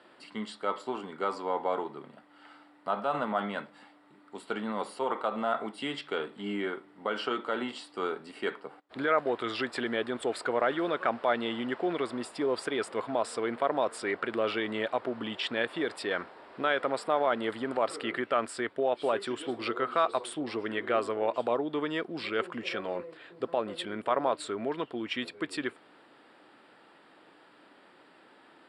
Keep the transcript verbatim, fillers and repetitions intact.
техническое обслуживание газового оборудования. На данный момент устранено сорок одна утечка и большое количество дефектов. Для работы с жителями Одинцовского района компания «Юникон» разместила в средствах массовой информации предложение о публичной оферте. На этом основании в январские квитанции по оплате услуг ЖКХ обслуживание газового оборудования уже включено. Дополнительную информацию можно получить по телефону.